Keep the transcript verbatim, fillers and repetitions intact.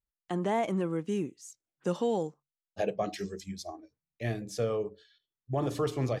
And they're in the reviews. The Hall had a bunch of reviews on it. And so one of the first ones I